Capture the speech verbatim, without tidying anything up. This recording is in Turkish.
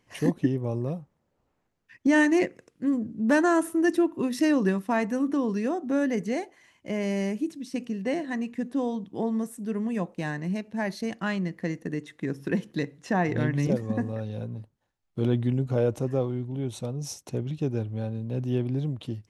Çok iyi valla. Yani m, bana aslında çok şey oluyor, faydalı da oluyor. Böylece e, hiçbir şekilde hani kötü ol- olması durumu yok yani. Hep her şey aynı kalitede çıkıyor sürekli. Çay Ne örneğin. güzel valla yani. Böyle günlük hayata da uyguluyorsanız tebrik ederim yani ne diyebilirim ki?